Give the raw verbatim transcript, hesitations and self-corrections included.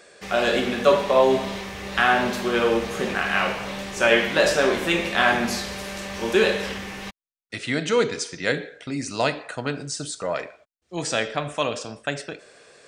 uh, even a dog bowl, and we'll print that out. So let us know what you think and we'll do it. If you enjoyed this video, please like, comment and subscribe. Also, come follow us on Facebook.